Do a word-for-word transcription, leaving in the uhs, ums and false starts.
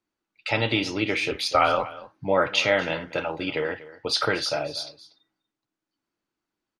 Kennedy's leadership style, more a chairman than a leader, was criticized.